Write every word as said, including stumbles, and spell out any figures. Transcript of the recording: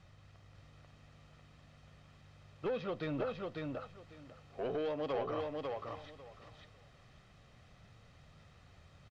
どうしろって言うんだ。どうしろって言うんだ。方法はまだわからん。